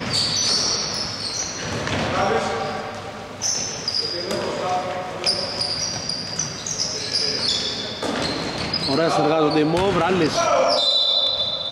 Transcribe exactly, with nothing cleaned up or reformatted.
Ωραία συνεργάζονται οι Μοβ, Ράλης.